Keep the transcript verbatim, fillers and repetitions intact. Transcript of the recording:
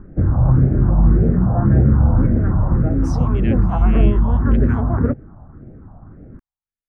Sí, mira que acá